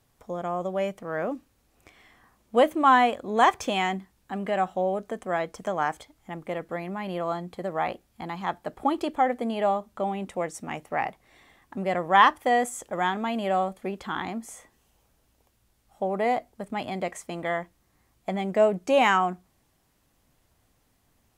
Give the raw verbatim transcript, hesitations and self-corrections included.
pull it all the way through. With my left hand, I'm going to hold the thread to the left and I'm going to bring my needle in to the right, and I have the pointy part of the needle going towards my thread. I'm going to wrap this around my needle three times, hold it with my index finger, and then go down